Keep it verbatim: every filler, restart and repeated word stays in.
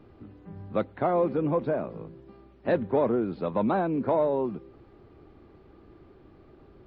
The Carlton Hotel, headquarters of a man called